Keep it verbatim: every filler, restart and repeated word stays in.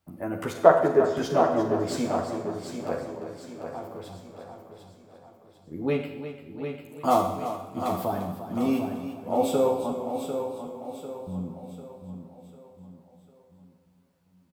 and a perspective that's just not normally seen on every week. week, week, week. Um, you can find me also, also, also, also.